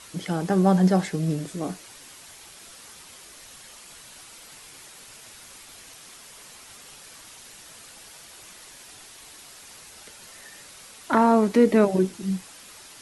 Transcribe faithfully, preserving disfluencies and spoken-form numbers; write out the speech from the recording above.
天啊，但我忘他叫什么名字了。哦，对对，我